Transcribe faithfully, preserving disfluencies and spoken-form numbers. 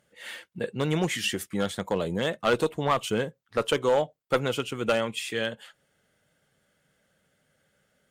No nie musisz się wpinać na kolejny, ale to tłumaczy, dlaczego pewne rzeczy wydają ci się